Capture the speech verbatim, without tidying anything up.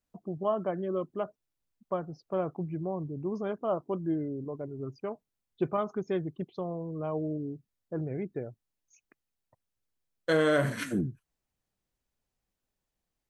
pour pouvoir gagner leur place pour participer à la Coupe du Monde. Donc, vous n'avez pas la faute de l'organisation. Je pense que ces équipes sont là où elles méritent. Euh,